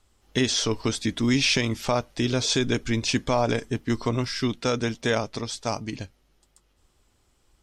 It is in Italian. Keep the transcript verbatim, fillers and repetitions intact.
Esso costituisce infatti la sede principale e più conosciuta del teatro stabile.